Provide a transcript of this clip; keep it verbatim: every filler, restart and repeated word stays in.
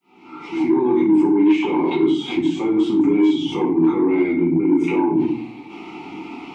We were looking for witch doctors. He spoke some verses from the Quran and moved on.